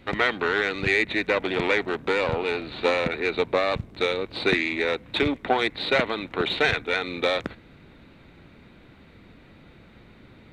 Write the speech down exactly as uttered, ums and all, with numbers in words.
Remember, in the H E W labor bill is uh, is about uh, let's see, uh, two point seven percent, and uh,